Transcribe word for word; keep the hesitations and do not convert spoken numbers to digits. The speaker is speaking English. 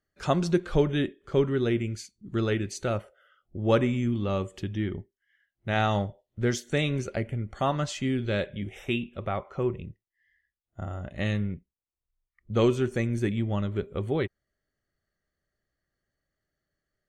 Comes to code code relating related stuff, what do you love to do? Now, there's things I can promise you that you hate about coding, uh, and those are things that you want to avoid.